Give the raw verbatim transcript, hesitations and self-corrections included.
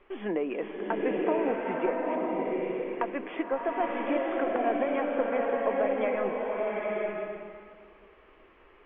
Ważne jest, aby pomóc dziecku, aby przygotować dziecko do radzenia sobie z ogarniającym